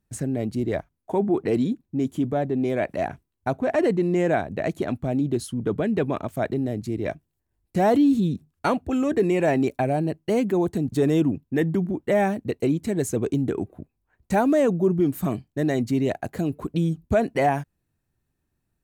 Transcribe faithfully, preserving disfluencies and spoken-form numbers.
ƙasar Najeriya, kobo ɗari ne ke ba da naira ɗaya. Akwai adadin naira da ake amfani da su daban-daban a faɗin Najeriya. Tarihi: an ɓullo da naira ne a ranar ɗaya ga watan Janairu na dubu ɗaya da ɗari tara da saba'in da uku. Ta maye gurbin fan na Najeriya a kan kuɗi fan ɗaya